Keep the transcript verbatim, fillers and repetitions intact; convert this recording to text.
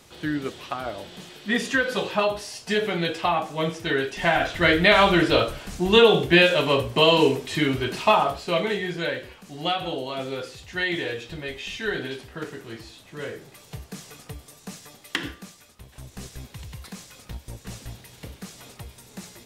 through the pile. These strips will help stiffen the top once they're attached. Right now there's a little bit of a bow to the top, so I'm going to use a level as a straight edge to make sure that it's perfectly straight.